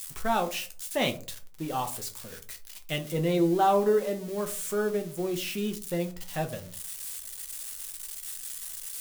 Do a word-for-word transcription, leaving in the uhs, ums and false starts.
Crouch thanked the office clerk, and in a louder and more fervent voice she thanked heaven.